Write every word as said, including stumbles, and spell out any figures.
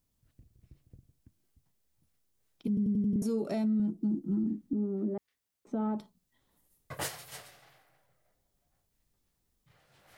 So, ähm, Saat.